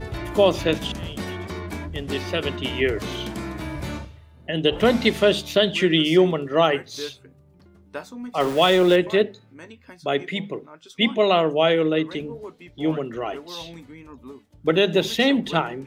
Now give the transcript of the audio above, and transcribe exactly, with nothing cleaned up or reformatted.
Of course, has changed in the seventy years. And the twenty-first century human rights are violated by people. People are violating human rights. But at the same time,